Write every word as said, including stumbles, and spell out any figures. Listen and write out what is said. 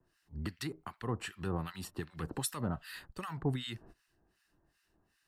Kdy a proč byla na místě vůbec postavena, to nám poví